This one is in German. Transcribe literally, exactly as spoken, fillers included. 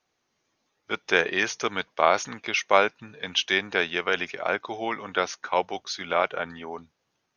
Wird der Ester mit Basen gespalten, entstehen der jeweilige Alkohol und das Carboxylat-Anion.